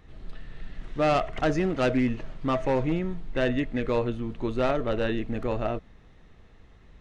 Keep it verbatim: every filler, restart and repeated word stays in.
و از این قبیل مفاهیم در یک نگاه زودگذر و در یک نگاه